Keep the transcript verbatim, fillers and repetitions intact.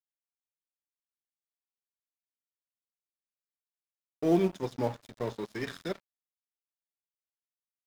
Und was macht sie da so sicher?